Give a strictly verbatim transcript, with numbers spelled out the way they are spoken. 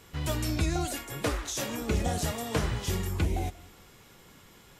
The music puts you in a zone.